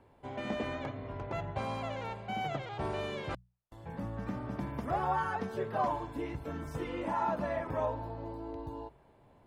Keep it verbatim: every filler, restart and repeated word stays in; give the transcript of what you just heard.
Throw out your gold teeth and see how they roll.